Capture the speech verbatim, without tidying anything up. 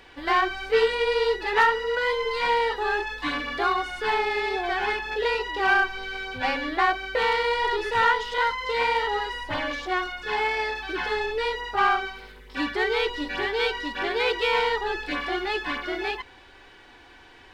La fille de la meunière qui dansait avec les gars, elle a perdu sa charretière, sa charretière qui tenait pas, qui tenait, qui tenait, qui tenait guère, qui tenait, qui tenait.